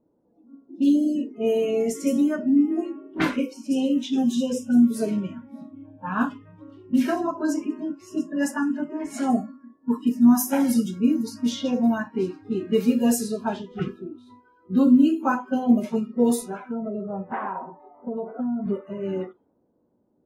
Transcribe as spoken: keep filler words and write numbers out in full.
que é, seria muito eficiente na digestão dos alimentos, tá? Então, é uma coisa que tem que se prestar muita atenção, porque nós temos indivíduos que chegam a ter que, devido a essa esofagite de refluxo, dormir com a cama, com o encosto da cama levantado, colocando é,